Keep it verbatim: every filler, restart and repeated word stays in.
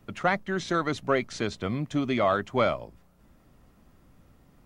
the tractor service brake system to the R twelve.